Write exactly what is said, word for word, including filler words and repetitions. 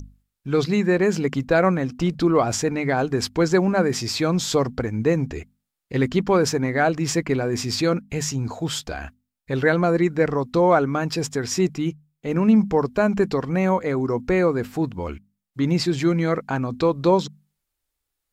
Los líderes le quitaron el título a Senegal después de una decisión sorprendente. El equipo de Senegal dice que la decisión es injusta. El Real Madrid derrotó al Manchester City en un importante torneo europeo de fútbol. Vinicius Junior anotó dos